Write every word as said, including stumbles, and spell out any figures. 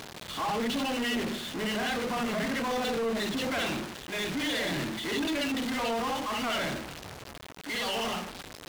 ఆ విషయం మీరు మీరు లేకపోతే బయట పోవాలి నేను చెప్పాను, నేను ఫీల్ అయ్యాను. ఎందుకంటే ఫీల్ అవ్వడం అన్నాడు. ఫీల్ అవ్వడం